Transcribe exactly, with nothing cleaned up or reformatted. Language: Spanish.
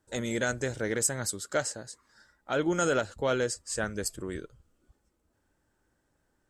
emigrantes regresan a sus casas, algunas de las cuales se han destruido.